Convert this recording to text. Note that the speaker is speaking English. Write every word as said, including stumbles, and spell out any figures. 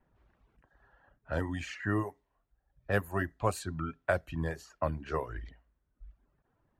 I wish you every possible happiness and joy.